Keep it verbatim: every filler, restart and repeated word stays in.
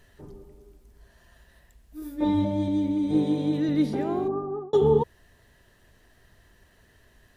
Will you